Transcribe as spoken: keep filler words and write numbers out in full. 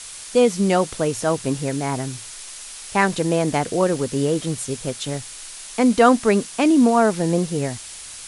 There's no place open here, madam. Countermand that order with the agency picture. And don't bring any more of them in here.